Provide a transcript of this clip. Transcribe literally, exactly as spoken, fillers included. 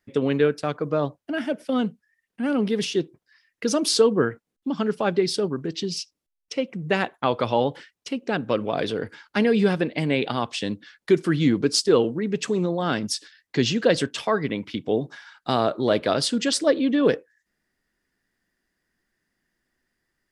the window at Taco Bell, and I had fun, and I don't give a shit because I'm sober. I'm one hundred five days sober, bitches. Take that alcohol, take that Budweiser. I know you have an N A option, good for you, but still read between the lines because you guys are targeting people uh, like us who just let you do it.